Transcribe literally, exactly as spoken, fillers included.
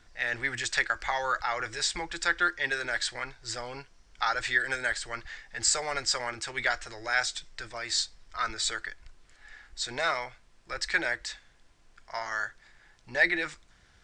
and we would just take our power out of this smoke detector into the next one, zone out of here into the next one, and so on and so on until we got to the last device on the circuit. So now let's connect our negative